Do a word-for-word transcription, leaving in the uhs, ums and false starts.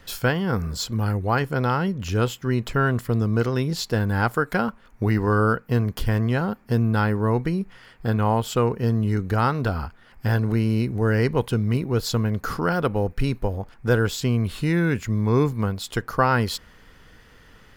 Fans, my wife and I just returned from the Middle East and Africa. We were in Kenya, in Nairobi, and also in Uganda. And we were able to meet with some incredible people that are seeing huge movements to Christ.